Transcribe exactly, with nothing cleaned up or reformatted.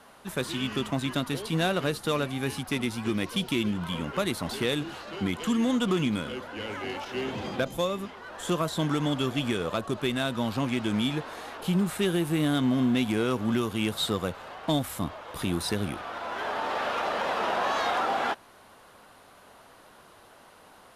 Facilite le transit intestinal, restaure la vivacité des zygomatiques et n'oublions pas l'essentiel, mais tout le monde de bonne humeur. La preuve, ce rassemblement de rigueur à Copenhague en janvier deux mille qui nous fait rêver à un monde meilleur où le rire serait enfin pris au sérieux.